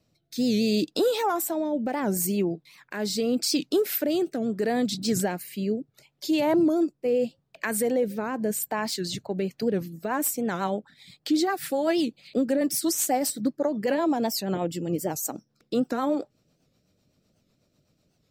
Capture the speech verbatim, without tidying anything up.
que, em relação ao Brasil, a gente enfrenta um grande desafio, que é manter as elevadas taxas de cobertura vacinal, que já foi um grande sucesso do Programa Nacional de Imunização. Então,